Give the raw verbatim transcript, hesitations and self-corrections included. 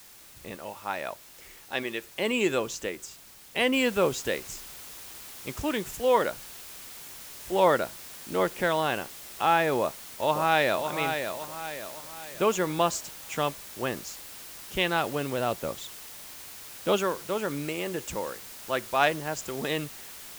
and Ohio. I mean, if any of those states, any of those states, including Florida, Florida, North Carolina, Iowa, Ohio, Ohio, I mean, Ohio, Ohio, those are must-Trump wins. Cannot win without those. Those are those are mandatory. Like Biden has to win